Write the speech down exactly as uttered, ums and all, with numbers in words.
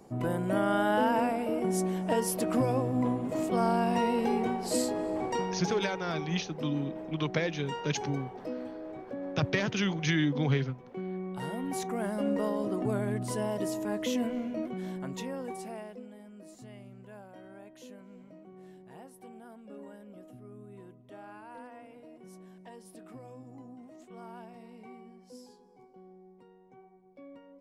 Open eyes as the crow flies. Se você olhar na lista do Ludopedia, tá tipo... tá perto de, de Gloomhaven. Unscramble the word satisfaction until it's heading in the same direction as the number when you're through your dies as the crow flies.